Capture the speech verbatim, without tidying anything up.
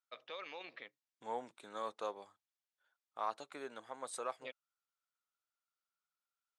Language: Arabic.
أبطال ممكن. ممكن اه طبعا. اعتقد ان محمد صلاح ممكن.